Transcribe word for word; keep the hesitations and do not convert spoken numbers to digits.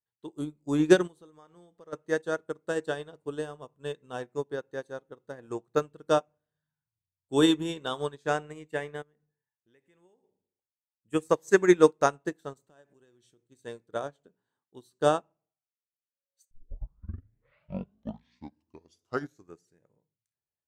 तो उइ उइगर मुसलमानों पर अत्याचार करता है चाइना, खुलेआम अपने नागरिकों पे अत्याचार करता है। लोकतंत्र का कोई भी नामो-निशान नहीं चाइना में। लेकिन वो जो सबसे बड़ी लोकतांत्रिक संस्था है पूरे विश्व की, संयुक्त राष्ट्र, उसका परिषद का स्थायी सदस्य है।